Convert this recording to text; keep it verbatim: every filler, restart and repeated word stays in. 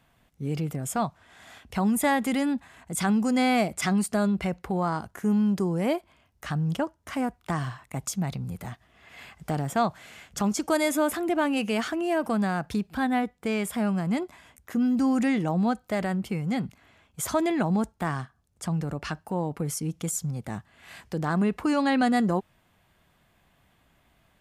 예를 들어서 병사들은 장군의 장수다운 배포와 금도에 감격하였다 같이 말입니다. 따라서 정치권에서 상대방에게 항의하거나 비판할 때 사용하는 금도를 넘었다란 표현은 선을 넘었다 정도로 바꿔볼 수 있겠습니다. 또 남을 포용할 만한 너